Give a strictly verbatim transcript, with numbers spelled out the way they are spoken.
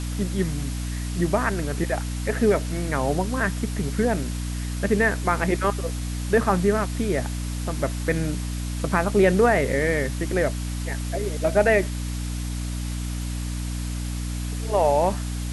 อิ่มๆอยู่บ้านหนึ่งอาทิตย์อะก็คือแบบเหงามากๆคิดถึงเพื่อนแล้วทีเนี้ยบางอาทิตย์เนาะด้วยความที่ว่าพี่อะแบบเป็นสภานักเรียนด้วยเออพี่ก็เลยแบบเนี่ยเอ้ยเราก็ได้หรอ